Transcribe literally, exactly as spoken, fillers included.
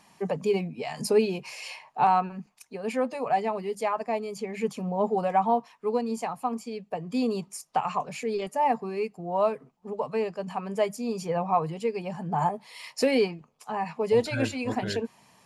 本地的语言，所以，嗯，有的时候对我来讲，我觉得家的概念其实是挺模糊的。然后，如果你想放弃本地你打好的事业，再回国，如果为了跟他们再近一些的话，我觉得这个也很难。所以，哎，我觉得这个是一个很深。Okay, okay.